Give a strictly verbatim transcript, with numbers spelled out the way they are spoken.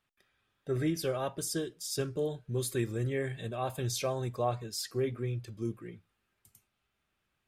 The leaves are opposite, simple, mostly linear, and often strongly glaucous, grey-green to blue-green.